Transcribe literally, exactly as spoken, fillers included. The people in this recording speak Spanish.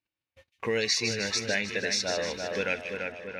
Crazy no está interesado, pero, pero, pero